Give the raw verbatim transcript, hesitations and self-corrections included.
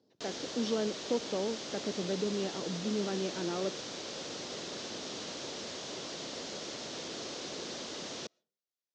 tak už len toto, takéto vedomie a obviňovanie a nálepky